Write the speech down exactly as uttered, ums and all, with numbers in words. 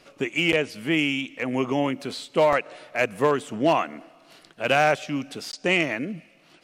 the E S V, and we're going to start at verse one. I'd ask you to stand